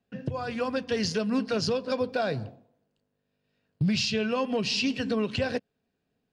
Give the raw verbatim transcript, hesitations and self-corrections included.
פה היום את ההזדמנות הזאת, רבותיי. מי שלא מושיט את, לוקח את